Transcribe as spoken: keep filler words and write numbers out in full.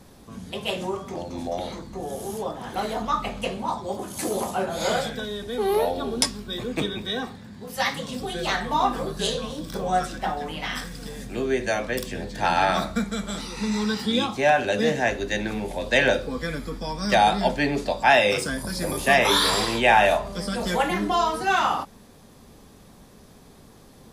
ไอ้แกดูตัวตัว我啦，然后又乜嘅勁乜我唔做啦。俾我講，根本都嚟到結論嘅。我實際係會人摸到嘢你做知道你啦。路邊站俾上塔，而且你哋係嗰啲你冇學得啦，就我邊讀係唔使用嘢喲。我能摸咗。